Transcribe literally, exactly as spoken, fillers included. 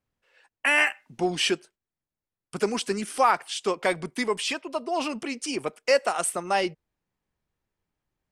Э, bullshit. Потому что не факт, что как бы ты вообще туда должен прийти. Вот это основная идея.